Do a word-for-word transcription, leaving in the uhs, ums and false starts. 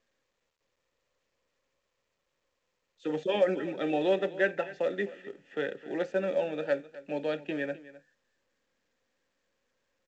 بس بس هو الم- الموضوع ده بجد حصل لي في في في اولى ثانوي اول ما دخلت موضوع الكيمياء ده.